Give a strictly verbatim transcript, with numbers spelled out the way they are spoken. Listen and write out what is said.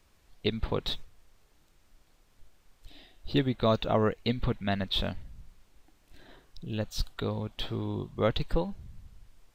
input. Here we got our input manager. Let's go to vertical